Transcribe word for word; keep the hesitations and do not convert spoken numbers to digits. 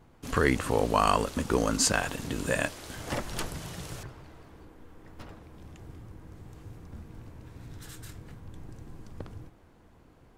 Prayed for a while. Let me go inside and do that.